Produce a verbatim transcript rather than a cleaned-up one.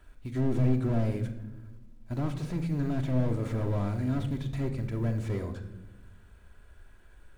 He grew very grave, and after thinking the matter over for a while, he asked me to take him to Renfield.